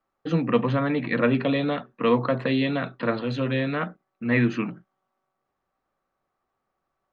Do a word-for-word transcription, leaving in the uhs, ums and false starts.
Osasun proposamenik erradikalena, probokatzaileena, transgresoreena nahi duzuna.